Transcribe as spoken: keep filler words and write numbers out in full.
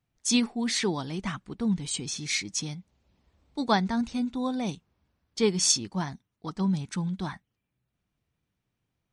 几乎是我雷打不动的学习时间。不管当天多累，这个习惯我都没中断。